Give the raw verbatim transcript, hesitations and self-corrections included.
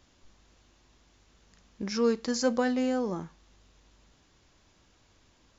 джой ты заболела